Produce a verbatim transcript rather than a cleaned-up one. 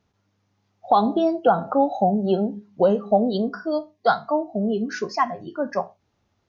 黄边短沟红萤为红萤科短沟红萤属下的一个种。